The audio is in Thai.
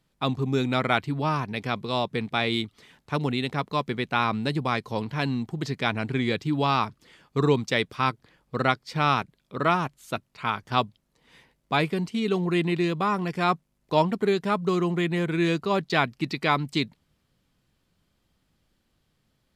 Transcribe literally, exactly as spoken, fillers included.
อำเภอเมืองนราธิวาสนะครับก็เป็นไปทั้งหมดนี้นะครับก็เป็นไปตามนโยบายของท่านผู้บัญชาการทหารเรือที่ว่ารวมใจพักรักชาติราชศรัทธาครับไปกันที่โรงเรียนในเรือบ้างนะครับกองทัพเรือครับโดยโรงเรียนในเรือก็จัดกิจกรรมจิต